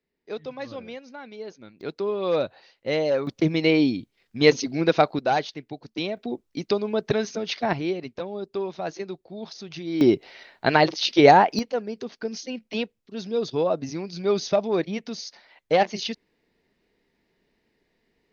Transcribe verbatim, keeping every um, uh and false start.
Eu tô mais ou menos na mesma. Eu tô. é, eu terminei minha segunda faculdade tem pouco tempo e tô numa transição de carreira. Então eu tô fazendo curso de análise de Q A e também tô ficando sem tempo para os meus hobbies. E um dos meus favoritos é assistir